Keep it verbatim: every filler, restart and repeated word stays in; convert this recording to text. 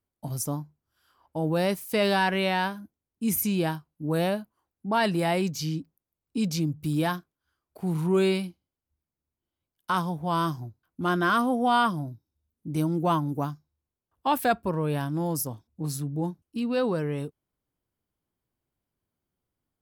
ọzọ, o wee fegharịa isi ya wee gbalịa iji iji mpi ya kụrue ahụhụ ahụ, mana ahụhụ ahụ dị ngwa ngwa. O fepụrụ ya n'ụzọ ozugbo. Iwe were